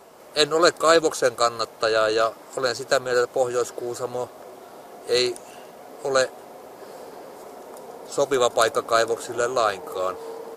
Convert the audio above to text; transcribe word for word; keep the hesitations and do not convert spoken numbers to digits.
En ole kaivoksen kannattaja ja olen sitä mieltä, että Pohjois-Kuusamo ei ole sopiva paikka kaivoksille lainkaan.